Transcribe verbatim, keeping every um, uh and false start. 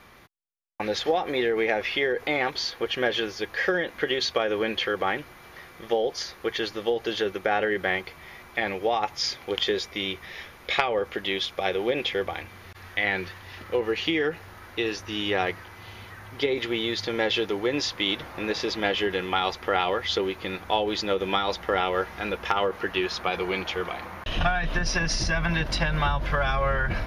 On this watt meter we have here amps, which measures the current produced by the wind turbine, volts, which is the voltage of the battery bank, and watts, which is the power produced by the wind turbine. And over here is the uh, gauge we use to measure the wind speed, and this is measured in miles per hour, so we can always know the miles per hour and the power produced by the wind turbine. Alright, this is seven to ten mile per hour